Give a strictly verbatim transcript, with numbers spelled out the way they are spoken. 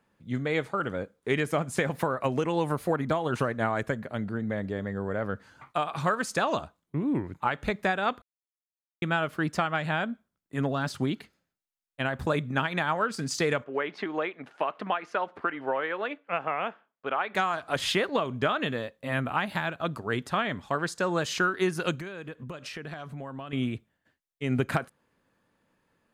You may have heard of it. It is on sale for a little over forty dollars right now, I think, on Green Man Gaming or whatever. Uh, Harvestella. Ooh. I picked that up. The amount of free time I had in the last week. And I played nine hours and stayed up way too late and fucked myself pretty royally. Uh-huh. But I got a shitload done in it, and I had a great time. Harvestella sure is a good, but should have more money in the cut.